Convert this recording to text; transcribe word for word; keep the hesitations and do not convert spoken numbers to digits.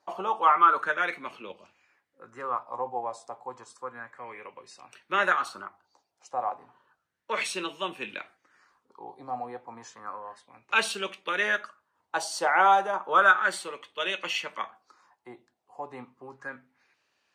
مخلوق وأعماله كذلك مخلوقة. Djela robova su također stvorene kao i robovi sami. ماذا أصنع؟ Šta radimo? أحسن الظن في الله. Imamo lijepo mišljenje o Allahu subhanahu wa ta'ala. أسلك طريق السعادة ولا أسلك طريق الشقاء. I hodim putem